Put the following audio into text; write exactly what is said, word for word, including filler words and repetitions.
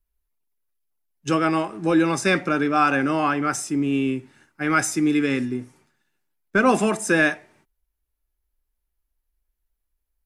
giocano, vogliono sempre arrivare, no, ai massimi, ai massimi livelli. Però forse